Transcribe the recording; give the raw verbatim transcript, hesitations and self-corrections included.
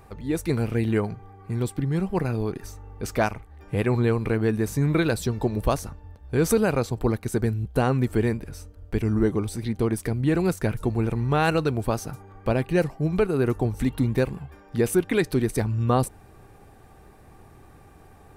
¿Sabías que en El Rey León, en los primeros borradores, Scar era un león rebelde sin relación con Mufasa? Esa es la razón por la que se ven tan diferentes. Pero luego los escritores cambiaron a Scar como el hermano de Mufasa para crear un verdadero conflicto interno y hacer que la historia sea más